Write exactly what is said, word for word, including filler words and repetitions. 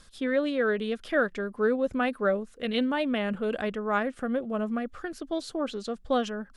peculiarity of character grew with my growth, and in my manhood I derived from it one of my principal sources of pleasure.